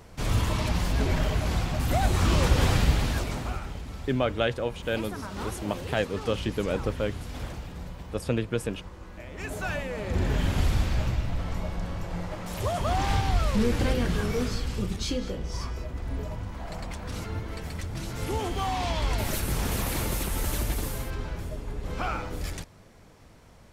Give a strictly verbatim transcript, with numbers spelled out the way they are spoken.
immer gleich aufstellen und es macht keinen Unterschied im Endeffekt. Das finde ich ein bisschen... Metralhadoras obtidas.